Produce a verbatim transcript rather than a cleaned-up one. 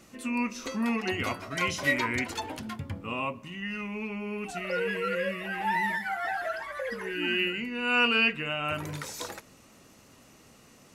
To truly appreciate the beauty, the elegance,